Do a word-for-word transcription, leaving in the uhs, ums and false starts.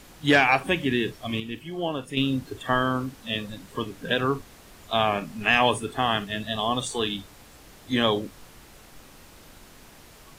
Yeah, I think it is. I mean, if you want a team to turn and, and for the better, uh, now is the time. And, and honestly, you know,